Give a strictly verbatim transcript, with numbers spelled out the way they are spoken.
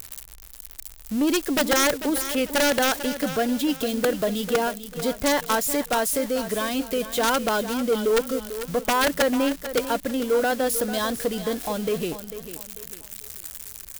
मिरिक बजार उस खेतरा दा इक बनजी केंदर बनी गेआ जित्थै आस्से पास्से दे ग्राएं ते चाह् बागें दे लोक बपार करने ते अपनी लोड़ा दा समेआन खरीदन औंदे हे।